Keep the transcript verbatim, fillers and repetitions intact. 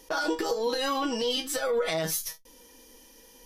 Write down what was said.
Uncle Lou needs a rest.